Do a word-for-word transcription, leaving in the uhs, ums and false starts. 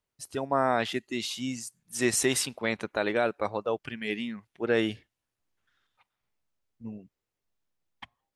Tem uma G T X dezesseis cinquenta, tá ligado? Pra rodar o primeirinho por aí. Não.